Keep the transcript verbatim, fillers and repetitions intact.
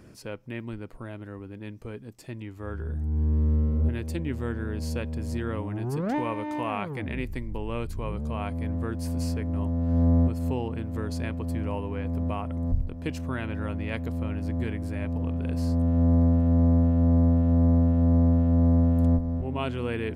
concept, namely the parameter with an input attenuverter. An attenuverter is set to zero when it's at twelve o'clock, and anything below twelve o'clock inverts the signal with full inverse amplitude all the way at the bottom. The pitch parameter on the Echophone is a good example of this. We'll modulate it